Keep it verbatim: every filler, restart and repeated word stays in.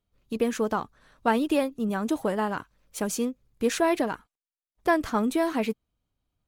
一边说道：“晚一点你娘就回来了，小心别摔着了。”但唐娟还是